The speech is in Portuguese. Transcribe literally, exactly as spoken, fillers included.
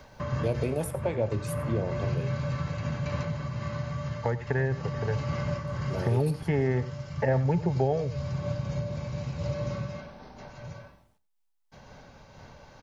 E é bem nessa pegada de espião também. Pode crer, pode crer. Mas... tem um que é muito bom.